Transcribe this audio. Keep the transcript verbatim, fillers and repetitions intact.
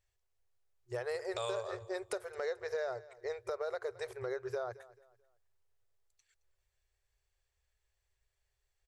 يعني انت اه انت في المجال بتاعك، انت بقالك قد ايه في المجال بتاعك؟